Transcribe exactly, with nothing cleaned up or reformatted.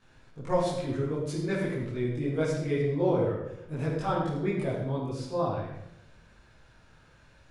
The prosecutor looked significantly at the investigating lawyer and had time to wink at him on the sly.